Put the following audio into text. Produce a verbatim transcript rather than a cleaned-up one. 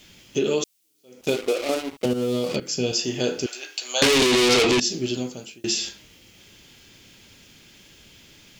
It also reflected the unparalleled access he had to, to many leaders of these regional countries.